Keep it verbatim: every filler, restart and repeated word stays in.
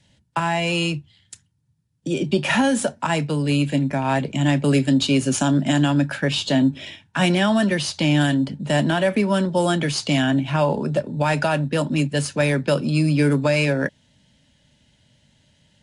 I, because I believe in God and I believe in Jesus, I'm, and I'm a Christian, I now understand that not everyone will understand how, why God built me this way or built you your way, or